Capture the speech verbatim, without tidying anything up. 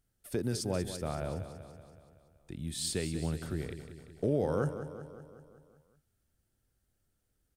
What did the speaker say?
fitness lifestyle that you say you want to create, or